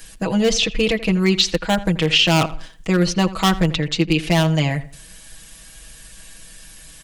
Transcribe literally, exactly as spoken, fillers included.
that when Mister Peterkin reached the carpenter's shop, there was no carpenter to be found there.